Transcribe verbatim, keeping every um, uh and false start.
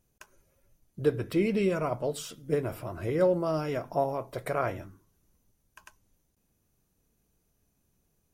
De betideierappels binne fan heal maaie ôf te krijen.